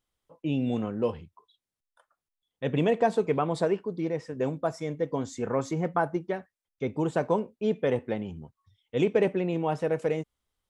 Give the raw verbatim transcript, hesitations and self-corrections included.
inmunológicos. El primer caso que vamos a discutir es el de un paciente con cirrosis hepática que cursa con hiperesplenismo. El hiperesplenismo hace referencia